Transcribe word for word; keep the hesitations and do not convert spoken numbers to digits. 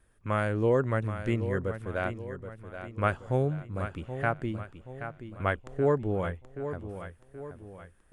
My Lord might have been here but for that. My home might be happy. My poor boy.